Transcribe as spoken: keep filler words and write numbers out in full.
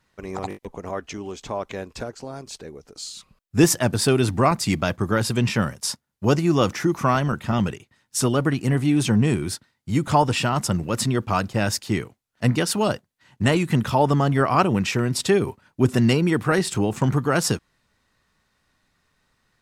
On the Aucoin Hart Jewelers Talk and Text line. Stay with us. This episode is brought to you by Progressive Insurance. Whether you love true crime or comedy, celebrity interviews or news, you call the shots on what's in your podcast queue. And guess what? Now you can call them on your auto insurance too with the Name Your Price tool from Progressive.